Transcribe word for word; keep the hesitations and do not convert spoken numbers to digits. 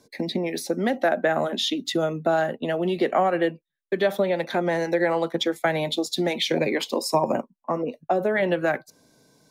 continue to submit that balance sheet to them. But, you know, when you get audited, they're definitely going to come in and they're going to look at your financials to make sure that you're still solvent. On the other end of that